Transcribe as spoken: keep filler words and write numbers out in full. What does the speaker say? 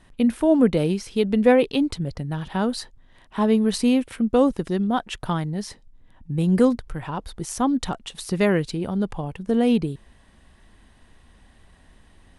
In former days he had been very intimate in that house, having received from both of them much kindness, mingled perhaps with some touch of severity on the part of the lady.